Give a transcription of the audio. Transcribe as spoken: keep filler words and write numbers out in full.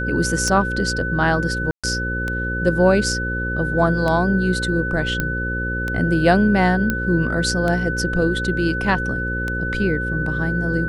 It was the softest of mildest voice, the voice of one long used to oppression, and the young man, whom Ursula had supposed to be a Catholic, appeared from behind the loom.